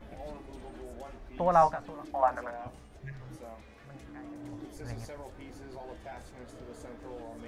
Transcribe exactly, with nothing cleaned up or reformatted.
ตัวเรากับตัวละครมันมัน